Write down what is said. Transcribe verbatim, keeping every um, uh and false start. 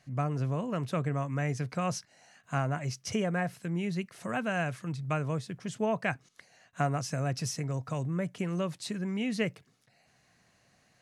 bands of old. I'm talking about Maze, of course, and that is T M F, The Music Forever, fronted by the voice of Chris Walker, and that's their latest single called Making Love to the Music.